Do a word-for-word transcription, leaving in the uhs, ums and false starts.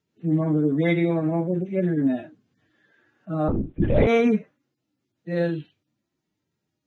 came over the radio and over the internet. Uh, today is